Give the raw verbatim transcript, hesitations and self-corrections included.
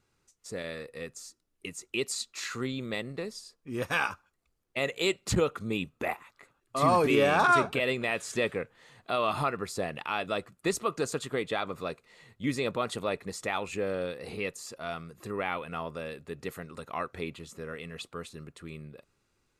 it's it's it's tremendous. Yeah. And it took me back to oh, being, yeah? to getting that sticker. Oh, one hundred percent. I like this book does such a great job of like using a bunch of like nostalgia hits um, throughout and all the the different like art pages that are interspersed in between